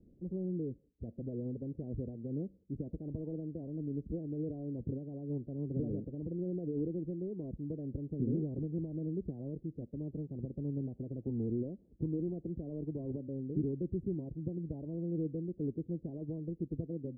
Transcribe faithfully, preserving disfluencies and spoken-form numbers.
అనుకోనండి చెత్త భలే ఉంటుందని చాలా సిరాగ్గాను ఈ చెత్త కనపడకూడదంటే ఎవరన్నా మినిస్టర్ ఎమ్మెల్యే రావాలండి అప్పుడు దాకా అలాగే ఉంటానే ఉంటుంది. చెత్త కనపడింది కదండి అది ఎవరో తెలుసండి మార్చినపాడు ఎంట్రన్స్ అండి. గవర్నమెంట్లో మారినానండి చాలా వరకు ఈ చెత్త మాత్రం కనపడుతూనే ఉందండి అక్కడక్కడ కొన్ని ఊర్లో కొన్ని ఊర్లు మాత్రం చాలా వరకు బాగుపడ్డాయండి. ఈ రోడ్డు వచ్చేసి మార్చినపాడు నుంచి ధారవాడ రోడ్డు అండి. ఇక్కడ లొకేషన్ చాలా బాగుంటుంది. చుట్టుపక్కల